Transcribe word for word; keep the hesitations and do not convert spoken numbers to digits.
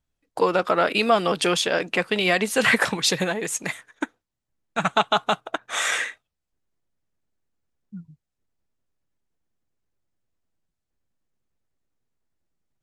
こう、だから今の上司は逆にやりづらいかもしれないですね。